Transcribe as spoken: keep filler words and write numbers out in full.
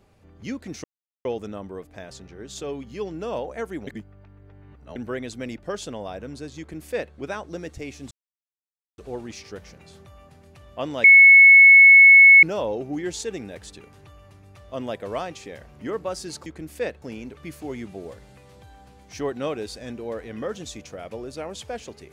You control the number of passengers, so you'll know everyone. You can bring as many personal items as you can fit without limitations or restrictions. Unlike you know who you're sitting next to. Unlike a rideshare, your buses you can fit cleaned before you board. Short notice and or emergency travel is our specialty.